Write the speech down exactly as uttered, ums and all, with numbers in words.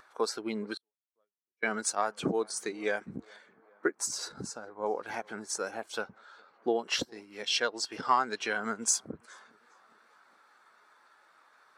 of course the wind was German side towards the uh, Brits, so well, what would happen is they have to launch the uh, shells behind the Germans.